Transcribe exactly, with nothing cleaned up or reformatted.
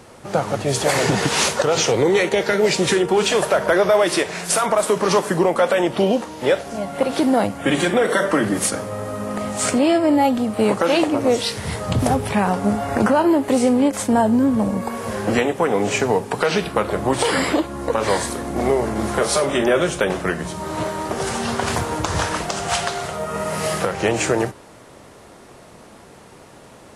Так вот я сделал. Хорошо. Ну, у меня, как, как обычно, ничего не получилось. Так, тогда давайте. Самый простой прыжок в фигурном катании тулуп. Нет? Нет, перекидной. Перекидной как прыгается? С левой ноги перепрыгиваешь на правую. Главное приземлиться на одну ногу. Я не понял ничего. Покажите, партнер, будьте, пожалуйста. Ну, на самом деле, ни одной что не прыгать. Так, я ничего не...